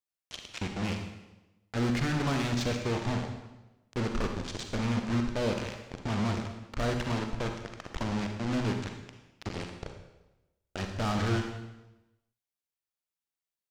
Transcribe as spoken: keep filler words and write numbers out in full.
Keep me. I returned to my ancestral home for the purpose of spending a brief holiday with my wife prior to my departure for permanent remitted to the I found her